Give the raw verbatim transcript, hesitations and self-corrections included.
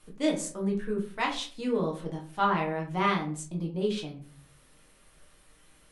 This only proved fresh fuel for the fire of Van's indignation.